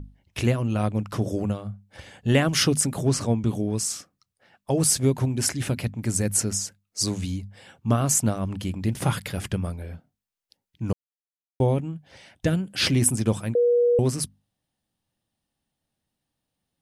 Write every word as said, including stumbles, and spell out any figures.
Kläranlagen und Corona, Lärmschutz in Großraumbüros, Auswirkungen des Lieferkettengesetzes sowie Maßnahmen gegen den Fachkräftemangel. Neu worden? Dann schließen Sie doch ein großes